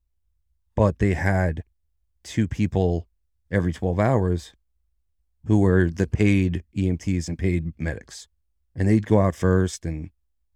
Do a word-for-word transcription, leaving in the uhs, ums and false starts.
but they had two people every twelve hours who were the paid E M Ts and paid medics. And they'd go out first and